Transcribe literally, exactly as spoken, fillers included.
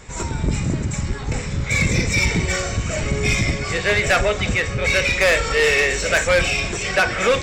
Jeżeli zawodnik jest troszeczkę, że tak powiem, za krótki,